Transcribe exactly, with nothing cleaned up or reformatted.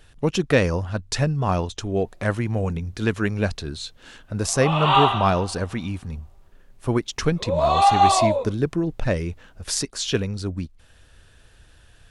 Roger Gale had ten miles to walk every morning delivering letters, and the same number of miles every evening, for which twenty miles he received the liberal pay of six shillings a week.